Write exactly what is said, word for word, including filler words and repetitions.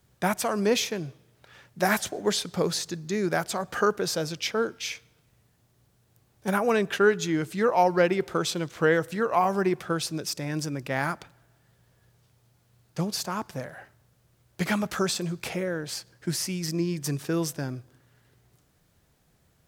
That's our mission. That's what we're supposed to do. That's our purpose as a church. And I want to encourage you, if you're already a person of prayer, if you're already a person that stands in the gap, don't stop there. Become a person who cares, who sees needs and fills them.